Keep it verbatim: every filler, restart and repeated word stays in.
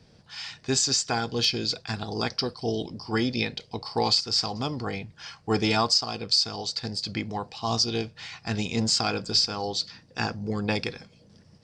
This establishes an electrical gradient across the cell membrane where the outside of cells tends to be more positive and the inside of the cells uh, more negative.